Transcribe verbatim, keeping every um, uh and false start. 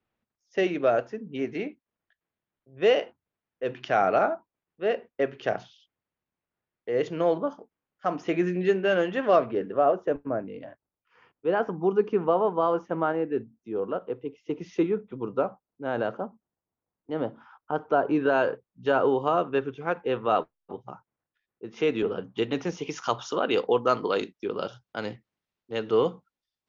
Seyyibatin yedi ve ebkara ve ebkar. E şimdi ne oldu? Tam sekizinciden önce vav geldi. Vav-ı semaniye yani. Velhasıl buradaki vava vav-ı semaniye de diyorlar. E peki sekiz şey yok ki burada. Ne alaka? Değil mi? Hatta izâ câuhâ ve fütühat evvâbuhâ. Şey diyorlar. Cennetin sekiz kapısı var ya, oradan dolayı diyorlar. Hani nerede o?